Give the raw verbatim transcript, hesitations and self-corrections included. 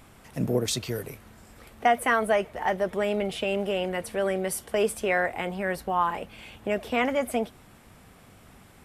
and border security. That sounds like the blame and shame game that's really misplaced here, and here's why. You know, candidates and